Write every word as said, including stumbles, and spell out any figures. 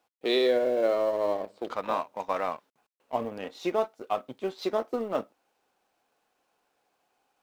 へえ、あそうかな、わからん。あのねしがつ、あ一応しがつになっ